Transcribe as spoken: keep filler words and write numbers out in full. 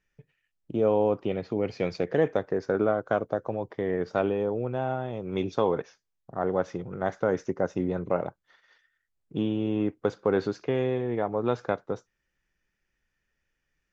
Y o tiene su versión secreta, que esa es la carta como que sale una en mil sobres, algo así, una estadística así bien rara. Y pues por eso es que, digamos, las cartas